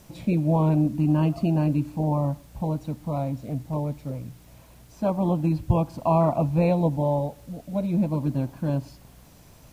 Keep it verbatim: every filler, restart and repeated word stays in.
He won the nineteen ninety-four Pulitzer Prize in Poetry. Several of these books are available. What do you have over there, Chris?